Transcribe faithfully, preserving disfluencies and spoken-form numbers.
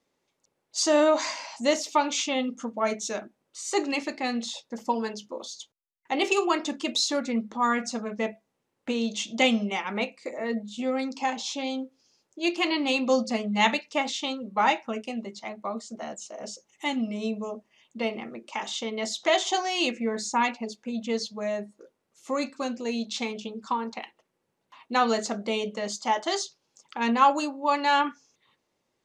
So this function provides a significant performance boost. And if you want to keep certain parts of a web page dynamic uh, during caching, you can enable dynamic caching by clicking the checkbox that says Enable Dynamic Caching, especially if your site has pages with frequently changing content. Now let's update the status. Uh, now we want to